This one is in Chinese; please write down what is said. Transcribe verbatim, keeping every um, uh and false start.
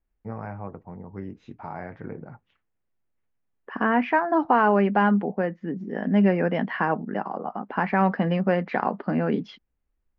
运动爱好的朋友会一起爬呀之类的。爬山的话，我一般不会自己，那个有点太无聊了。爬山我肯定会找朋友一起。